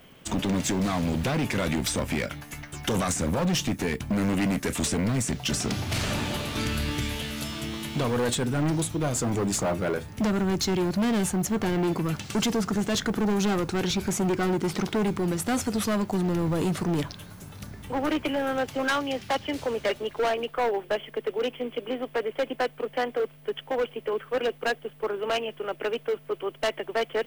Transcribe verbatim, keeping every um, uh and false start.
Национално Дарик радио в София. Това са водещите на новините в осемнайсет часа. Добър вечер, дами и господа, аз съм Владислав Велев. Добър вечер и от мен, аз съм Цветана Минкова. Учителската стачка продължава, това решиха синдикалните структури по места. Светослава Кузманова информира. Говорителя на Националния стачен комитет Николай Николов беше категоричен, че близо петдесет и пет процента от стачкуващите отхвърлят проектоспоразумението на правителството от петък вечер